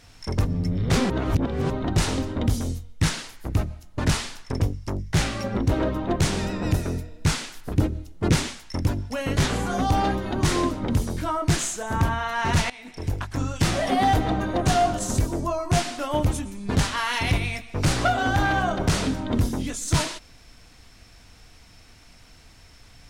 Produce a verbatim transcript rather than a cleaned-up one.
When I saw you come inside, I couldn't help but notice you were alone tonight. Oh, you're so